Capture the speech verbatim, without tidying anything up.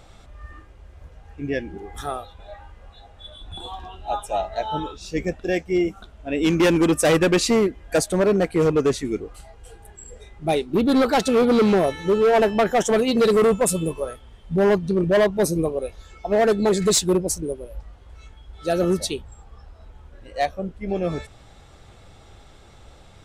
Indian গরু। হ্যাঁ। আচ্ছা, এখন সেক্ষেত্রে কি মানে ইন্ডিয়ান গরু চাহিদা বেশি কাস্টমারের নাকি হলো দেশি গরু? ভাই বিভিন্ন কাস্টমার বিভিন্ন মত, অনেকবার কাস্টমার ইন্ডিয়ান গরু পছন্দ করে, বলদ যেমন বলদ পছন্দ করে, আবার অনেক মানুষ দেশি গরু পছন্দ করে, যা যা রুচি। এখন কি মনে হচ্ছে